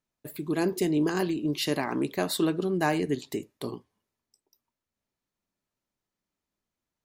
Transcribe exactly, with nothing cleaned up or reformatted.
raffiguranti animali in ceramica sulla grondaia del tetto.